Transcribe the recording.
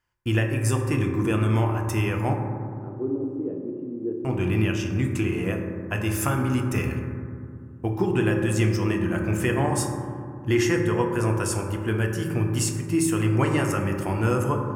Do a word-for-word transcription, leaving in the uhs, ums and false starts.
Il a exhorté le gouvernement à Téhéran à renoncer à l'utilisation de l'énergie nucléaire à des fins militaires. Au cours de la deuxième journée de la conférence, les chefs de représentation diplomatique ont discuté sur les moyens à mettre en œuvre